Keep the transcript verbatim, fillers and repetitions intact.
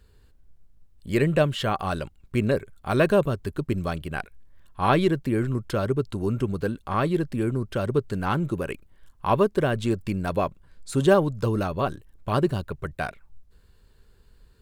இரண்டாம் ஷா ஆலம் பின்னர் அலகாபாத்துக்கு பின்வாங்கினார், ஆயிரத்து எழுநூற்று அறுபத்து ஒன்று முதல் ஆயிரத்து எழுநூற்று அறுபத்து நான்கு வரை அவத் இராஜ்ஜியத்தின் நவாப் சுஜா உத் தௌலாவால் பாதுகாக்கப்பட்டார்.